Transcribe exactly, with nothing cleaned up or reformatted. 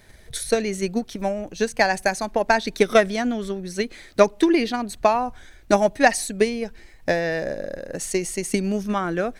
tout ça, les égouts qui vont jusqu'à la station de pompage et qui reviennent aux eaux usées. Donc, tous les gens du port n'auront plus à subir euh, ces, ces, ces mouvements-là.